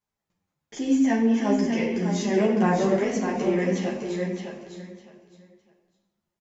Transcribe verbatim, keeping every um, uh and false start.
Please tell me how to get to Sharon Bible Presbyterian Church.